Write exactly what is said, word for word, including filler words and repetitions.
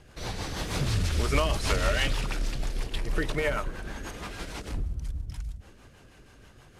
I was an officer, alright? You freaked me out.